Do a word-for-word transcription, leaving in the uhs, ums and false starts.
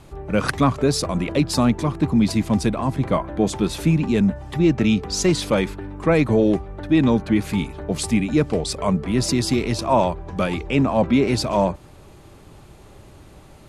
Rig klagtes aan die Uitsaai Klagtekommissie van Suid-Afrika, posbus vier een twee drie ses vyf Craig Hall twee nul twee vier of stuur 'n e-pos aan b c c s a by n a b s a